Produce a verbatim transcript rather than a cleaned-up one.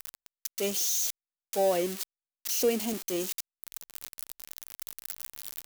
dull, boen, llwyn hendy.